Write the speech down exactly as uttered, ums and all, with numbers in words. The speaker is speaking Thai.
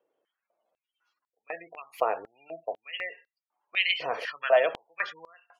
ผมไม่มีความฝันผมไม่ได้ไม่ได้อยากทำอะไรแล้วผมก็ไม่ชัวร์